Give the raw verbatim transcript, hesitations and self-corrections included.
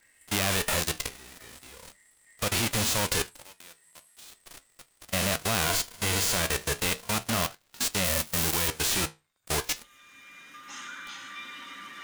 The abbot hesitated a good deal, but he consulted all the other monks, and at last they decided that they ought not to stand in the way of the suit of fortune.